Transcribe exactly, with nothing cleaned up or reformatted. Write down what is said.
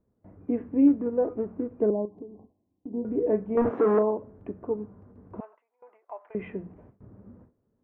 If we do not receive the license, it will be against the law to com- continue the operations.